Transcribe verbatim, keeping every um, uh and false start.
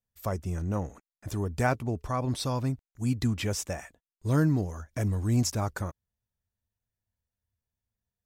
fight the unknown. And through adaptable problem solving, we do just that. Learn more at marines dot com.